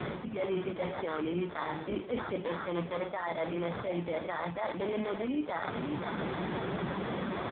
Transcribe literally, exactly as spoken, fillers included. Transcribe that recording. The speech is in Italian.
pianificazioni di parti e che possono portare ad una scelta errata delle modalità.